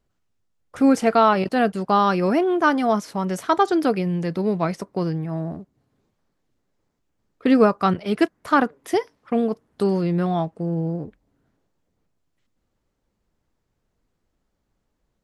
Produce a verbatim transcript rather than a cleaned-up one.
그리고 제가 예전에 누가 여행 다녀와서 저한테 사다 준 적이 있는데 너무 맛있었거든요. 그리고 약간 에그타르트? 그런 것도 유명하고.